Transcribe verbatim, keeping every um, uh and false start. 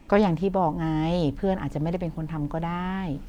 ก็อย่างที่บอกไงเพื่อนอาจจะไม่ได้เป็นคนทำก็ได้